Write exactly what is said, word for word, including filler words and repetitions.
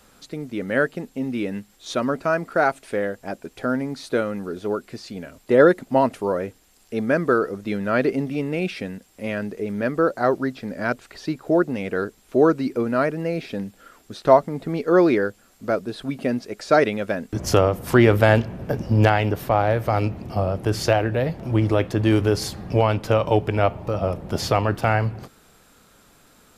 hosting the American Indian Summertime Craft Fair at the Turning Stone Resort Casino. Derek Montroy, a member of the Oneida Indian Nation and a member outreach and advocacy coordinator for the Oneida Nation, was talking to me earlier about this weekend's exciting event. It's a free event at nine to five on uh, this Saturday. We'd like to do this one to open up uh, the summertime.